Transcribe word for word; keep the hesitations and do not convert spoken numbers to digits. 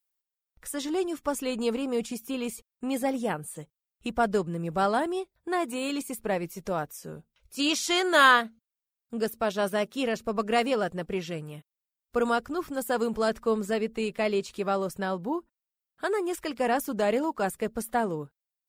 К сожалению, в последнее время участились мезальянсы, и подобными балами надеялись исправить ситуацию. «Тишина!» Госпожа Закираш побагровела от напряжения. Промокнув носовым платком завитые колечки волос на лбу, она несколько раз ударила указкой по столу.